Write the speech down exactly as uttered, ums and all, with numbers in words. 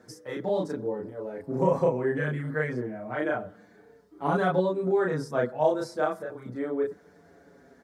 a bulletin board, and you're like, whoa, we're getting even crazier now. I know. On that bulletin board is like all the stuff that we do with